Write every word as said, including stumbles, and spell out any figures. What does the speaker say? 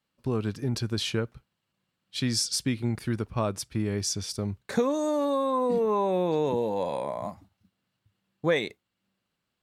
uploaded into the ship. She's speaking through the pod's P A system. Cool. Wait.